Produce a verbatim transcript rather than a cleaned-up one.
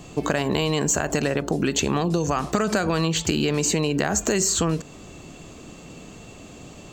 ucraineni în satele Republicii Moldova. Protagoniștii emisiunii de astăzi sunt